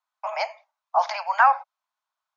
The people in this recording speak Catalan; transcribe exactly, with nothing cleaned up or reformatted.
Realment, el tribunal